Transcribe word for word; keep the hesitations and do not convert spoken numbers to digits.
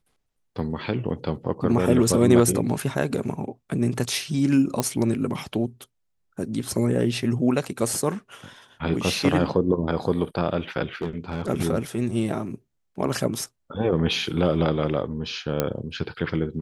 طب ما حلو، انت طب مفكر ما بقى اللي حلو، هو ثواني بس، طب ما المدينة. في حاجة، ما هو ان انت تشيل اصلا اللي محطوط، هتجيب صنايعي يشيلهولك يكسر هيكسر، ويشيل. هياخد له هياخد له بتاع ألف ألفين، ده هياخد ألف يوم. ألفين ايه يا عم؟ ولا خمسة؟ ايوه، مش لا لا لا لا، مش مش التكلفة اللي